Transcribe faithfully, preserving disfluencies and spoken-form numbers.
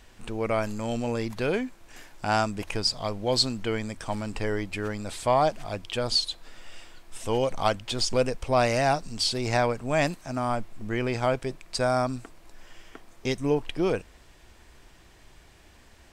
to what I normally do, um, because I wasn't doing the commentary during the fight. I just thought I'd just let it play out and see how it went, and I really hope it um, it looked good.